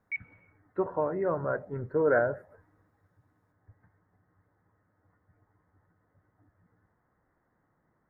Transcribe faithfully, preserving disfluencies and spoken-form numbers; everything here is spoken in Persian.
تو خواهی آمد اینطور است؟